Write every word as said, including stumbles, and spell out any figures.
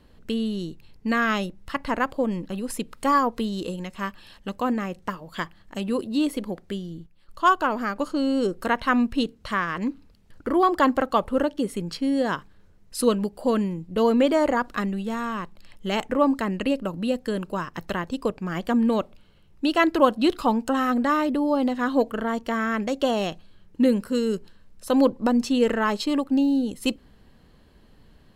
ปีนายภัทรพลอายุสิบเก้าปีเองนะคะแล้วก็นายเต่าค่ะอายุยี่สิบหกปีข้อกล่าวหาก็คือกระทำผิดฐานร่วมกันประกอบธุรกิจสินเชื่อส่วนบุคคลโดยไม่ได้รับอนุญาตและร่วมกันเรียกดอกเบี้ยเกินกว่าอัตราที่กฎหมายกำหนดมีการตรวจยึดของกลางได้ด้วยนะคะหกรายการได้แก่หนึ่งคือสมุดบัญชีรายชื่อลูกหนี้สิบ